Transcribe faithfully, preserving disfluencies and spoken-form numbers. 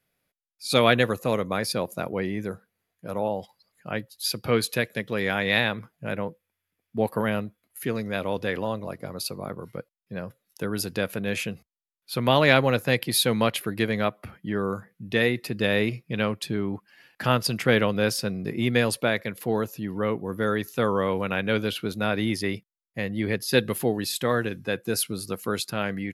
So I never thought of myself that way either at all. I suppose technically I am. I don't walk around feeling that all day long like I'm a survivor, but you know, there is a definition. So Molly, I want to thank you so much for giving up your day today, you know, to concentrate on this, and the emails back and forth you wrote were very thorough. And I know this was not easy. And you had said before we started that this was the first time you